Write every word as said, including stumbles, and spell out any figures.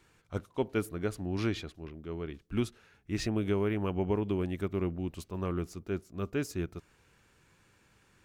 О каком ТЭЦ на газ мы уже сейчас можем говорить. Плюс, если мы говорим об оборудовании, которое будет устанавливаться на ТЭЦе, это